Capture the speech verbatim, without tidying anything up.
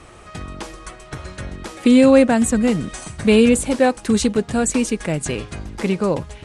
브이오에이 방송은 매일 새벽 두 시부터 세 시까지 그리고